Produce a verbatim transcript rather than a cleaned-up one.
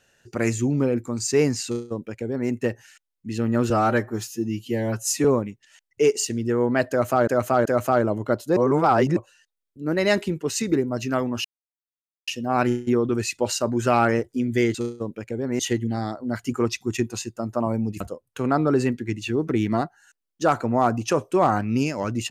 presumere il consenso, perché ovviamente bisogna usare queste dichiarazioni. E se mi devo mettere a fare, a fare, a fare l'avvocato dell'Ovaid, non è neanche impossibile immaginare uno scenario dove si possa abusare invece, perché ovviamente c'è di una, un articolo cinquecentosettantanove modificato. Tornando all'esempio che dicevo prima, Giacomo ha diciotto anni o ha